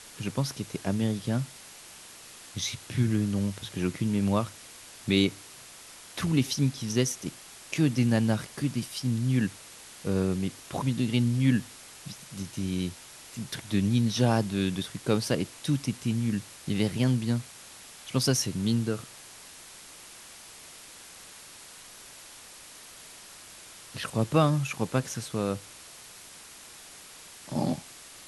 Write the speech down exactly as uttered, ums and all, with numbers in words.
je pense qu'il était américain. J'ai plus le nom parce que j'ai aucune mémoire. Mais tous les films qu'il faisait, c'était que des nanars, que des films nuls. Euh, mais premier degré nul. Des, des, des trucs de ninja, de, de trucs comme ça. Et tout était nul. Il n'y avait rien de bien. Je pense que ça, c'est une mine d'or. Je crois pas, hein. Je crois pas que ça soit... Oh.